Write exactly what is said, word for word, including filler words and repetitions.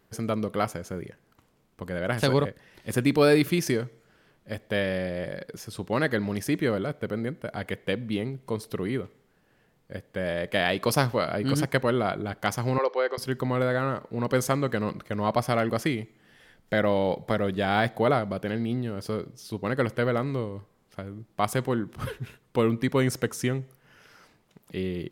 dando clases ese día. Porque de veras ese, ese tipo de edificio, este, se supone que el municipio, ¿verdad?, esté pendiente a que esté bien construido. Este, que hay cosas, hay uh-huh. cosas que pues la, las casas uno lo puede construir como le da gana, uno pensando que no, que no va a pasar algo así. Pero, pero ya escuela va a tener niños, eso se supone que lo esté velando, o sea, pase por, por, por un tipo de inspección. Y,